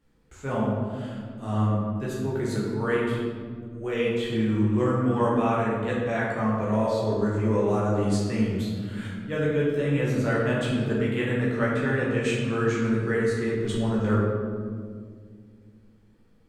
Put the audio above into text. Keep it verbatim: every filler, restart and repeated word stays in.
film. Um, this book is a great way to learn more about it and get background, but also review a lot of these themes. The other good thing is, as I mentioned at the beginning, the Criterion Edition version of The Great Escape is one of their